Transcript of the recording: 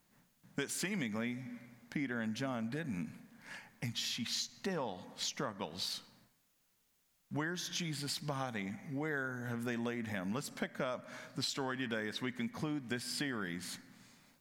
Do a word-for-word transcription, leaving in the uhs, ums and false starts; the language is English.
that seemingly Peter and John didn't. And she still struggles. Where's Jesus' body? Where have they laid him? Let's pick up the story today as we conclude this series